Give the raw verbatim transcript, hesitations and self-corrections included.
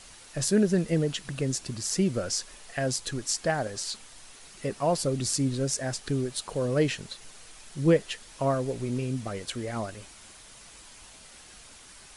As soon as an image begins to deceive us as to its status, it also deceives us as to its correlations, which are what we mean by its reality.